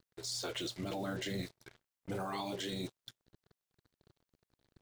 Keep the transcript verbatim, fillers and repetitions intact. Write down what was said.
such as metallurgy, mineralogy,